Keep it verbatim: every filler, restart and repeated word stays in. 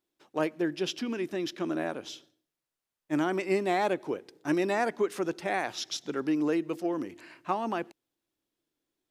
Like there are just too many things coming at us. And I'm inadequate. I'm inadequate for the tasks that are being laid before me. How am I